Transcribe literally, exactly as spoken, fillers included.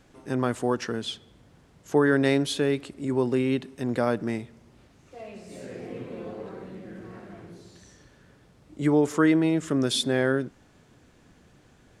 and my fortress. For your name's sake, you will lead and guide me. You will free me from the snare